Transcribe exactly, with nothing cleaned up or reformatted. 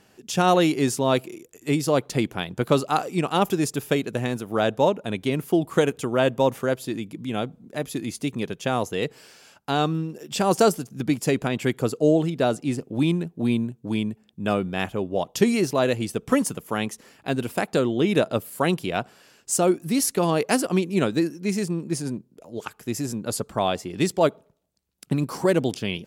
Charlie is like, he's like T-Pain because, uh, you know, after this defeat at the hands of Radbod, and again, full credit to Radbod for absolutely, you know, absolutely sticking it to Charles there. Um, Charles does the, the big T-Pain trick because all he does is win, win, win, no matter what. Two years later, he's the Prince of the Franks and the de facto leader of Francia. So this guy, as I mean, you know, this, this isn't this isn't luck. This isn't a surprise here. This bloke, an incredible genie.